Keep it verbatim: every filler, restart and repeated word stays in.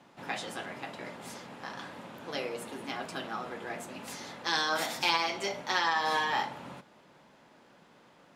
crushes on Rick Hunter. Uh, hilarious, because now Tony Oliver directs me. Um, and, uh,